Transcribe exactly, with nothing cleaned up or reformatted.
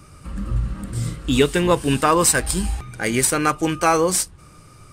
Y yo tengo apuntados aquí. Ahí están apuntados